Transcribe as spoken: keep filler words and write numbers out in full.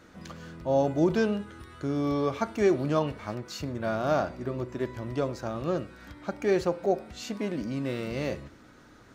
어, 모든 그 학교의 운영 방침이나 이런 것들의 변경 사항은 학교에서 꼭 십 일 이내에